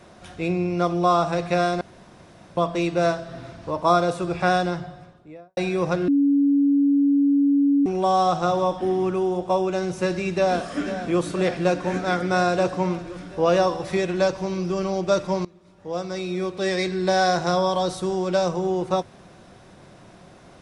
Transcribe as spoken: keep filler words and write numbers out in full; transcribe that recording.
إن الله كان رقيبا. وقال سبحانه: يا أيها الله وقولوا قولا سديدا يصلح لكم أعمالكم ويغفر لكم ذنوبكم ومن يطع الله ورسوله فقد